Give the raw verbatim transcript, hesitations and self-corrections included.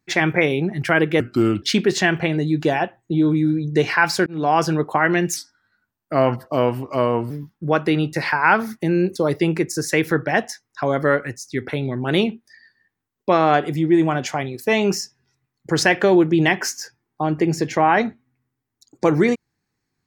champagne and try to get the cheapest champagne that you get. You, you, they have certain laws and requirements of of of what they need to have. And so I think it's a safer bet. However, it's you're paying more money. But if you really want to try new things, Prosecco would be next on things to try. But really,